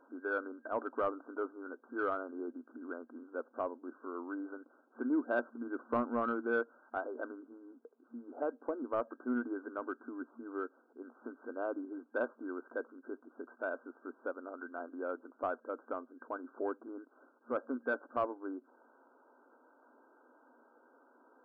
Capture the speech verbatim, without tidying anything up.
See there, I mean, Aldrick Robinson doesn't even appear on any A D P rankings. That's probably for a reason. Sanu has to be the front runner there. I, I mean, he he had plenty of opportunity as a number two receiver in Cincinnati. His best year was catching fifty-six passes for seven hundred ninety yards and five touchdowns in twenty fourteen. So I think that's probably